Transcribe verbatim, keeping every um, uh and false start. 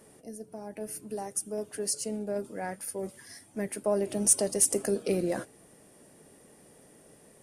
is a part of Blacksburg-Christiansburg-Radford Metropolitan Statistical Area.